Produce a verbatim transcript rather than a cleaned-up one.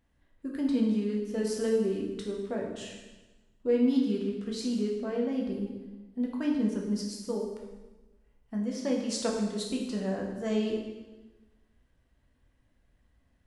who continued so slowly to approach, were immediately preceded by a lady, an acquaintance of Missus Thorpe, and this lady stopping to speak to her, they